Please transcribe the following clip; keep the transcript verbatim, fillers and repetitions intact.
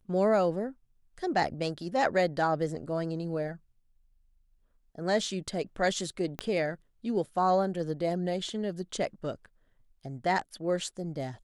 Moreover, come back, Binky, that red daub isn't going anywhere. Unless you take precious good care, you will fall under the damnation of the checkbook, and that's worse than death.